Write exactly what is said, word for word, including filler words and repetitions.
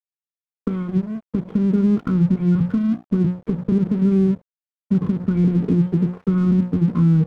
Then the Kingdom of Majorca was definitively incorporated into the crown of Aragon.